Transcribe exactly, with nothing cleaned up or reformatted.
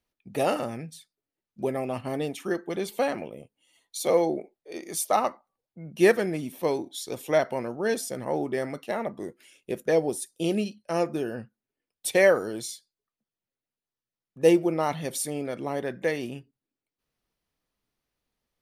guns, went on a hunting trip with his family. So stop giving these folks a flap on the wrist and hold them accountable. If there was any other terrorists, they would not have seen the light of day